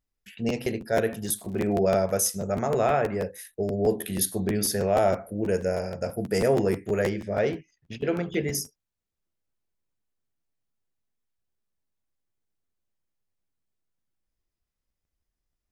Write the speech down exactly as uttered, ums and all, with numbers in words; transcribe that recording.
que nem aquele cara que descobriu a vacina da malária, ou o outro que descobriu, sei lá, a cura da, da rubéola e por aí vai. Geralmente eles.